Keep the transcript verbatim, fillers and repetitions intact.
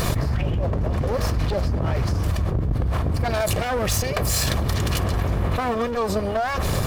Looks just nice. It's gonna have power seats, power windows and locks.